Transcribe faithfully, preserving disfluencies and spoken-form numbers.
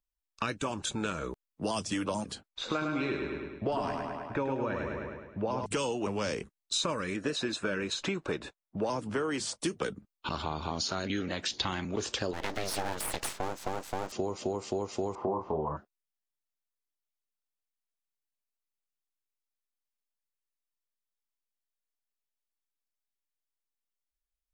I don't know. What you don't? Slam you. Why? Go away. What? Go away. Sorry, this is very stupid. What? Very stupid. Ha ha ha. See you next time with Tele zero six four four four four four four four four four.